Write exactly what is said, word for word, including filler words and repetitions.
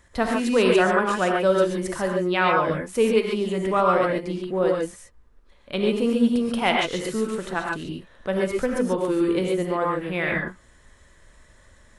Tuffy's ways are much like those of his cousin Yowler, save that he is a dweller in the deep woods. Anything he can catch is food for Tufty, but his principal food is the northern hare.